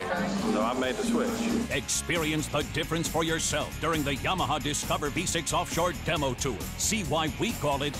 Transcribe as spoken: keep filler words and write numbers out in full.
So I made the switch. Experience the difference for yourself during the Yamaha Discover V six Offshore Demo Tour. See why we call it